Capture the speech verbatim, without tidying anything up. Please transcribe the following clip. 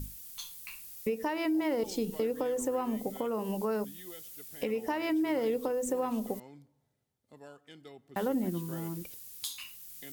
Ebika by'emmere ki ebikozesebwa mu kukola omugoyo? Ebika by'emmere ebikozesebwa mu kukola ne lumonde.